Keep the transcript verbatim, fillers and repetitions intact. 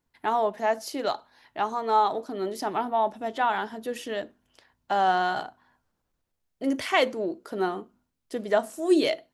然后我陪他去了，然后呢，我可能就想让他帮我拍拍照，然后他就是，呃，那个态度可能就比较敷衍，